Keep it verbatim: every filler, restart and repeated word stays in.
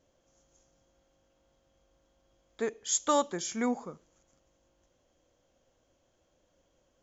что ты шлюха